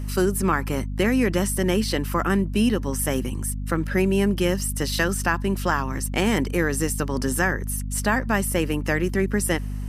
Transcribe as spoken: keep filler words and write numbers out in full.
Foods Market. They're your destination for unbeatable savings. From premium gifts to show-stopping flowers and irresistible desserts. Start by saving thirty-three percent